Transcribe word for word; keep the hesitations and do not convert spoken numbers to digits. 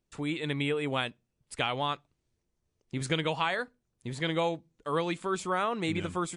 tweet and immediately went, "This guy I want." He was going to go higher. He was going to go early first round, maybe yeah. the first